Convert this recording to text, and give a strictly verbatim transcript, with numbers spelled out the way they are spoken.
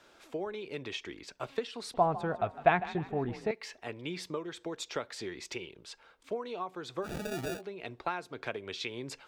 Forney Industries, official sponsor of Faction forty-six and Nice Motorsports Truck Series teams. Forney offers vertical molding and plasma cutting machines